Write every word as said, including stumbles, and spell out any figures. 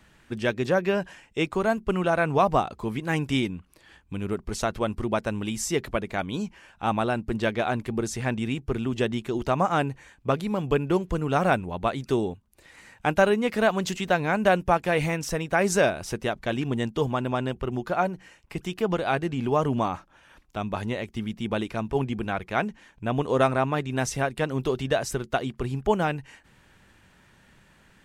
Berjaga-jaga ekoran penularan wabak covid sembilan belas. Menurut Persatuan Perubatan Malaysia kepada kami, amalan penjagaan kebersihan diri perlu jadi keutamaan bagi membendung penularan wabak itu. Antaranya kerap mencuci tangan dan pakai hand sanitizer setiap kali menyentuh mana-mana permukaan ketika berada di luar rumah. Tambahnya, aktiviti balik kampung dibenarkan, namun orang ramai dinasihatkan untuk tidak sertai perhimpunan